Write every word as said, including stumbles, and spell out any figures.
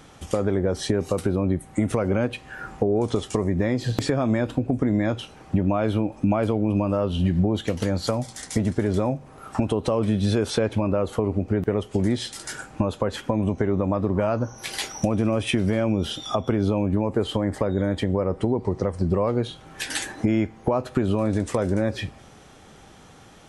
para a delegacia para prisão de, em flagrante ou outras providências. Encerramento com cumprimento de mais, um, mais alguns mandados de busca e apreensão e de prisão. Um total de dezessete mandados foram cumpridos pelas polícias. Nós participamos no período da madrugada, onde nós tivemos a prisão de uma pessoa em flagrante em Guaratuba por tráfico de drogas e quatro prisões em flagrante